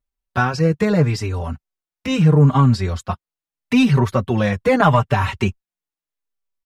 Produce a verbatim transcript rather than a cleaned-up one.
pääsee televisioon. Tihrun ansiosta. Tihrusta tulee Tenava-tähti.